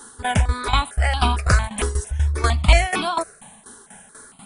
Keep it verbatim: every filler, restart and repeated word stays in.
myself.